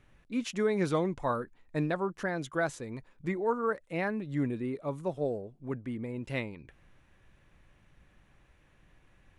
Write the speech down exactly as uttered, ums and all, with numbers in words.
each doing his own part and never transgressing, the order and unity of the whole would be maintained.